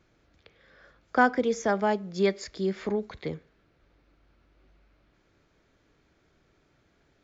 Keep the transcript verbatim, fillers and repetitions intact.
как рисовать детские фрукты